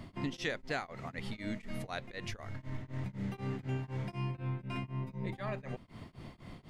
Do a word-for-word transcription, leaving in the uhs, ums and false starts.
and shipped out on a huge flatbed truck. Hey, Jonathan.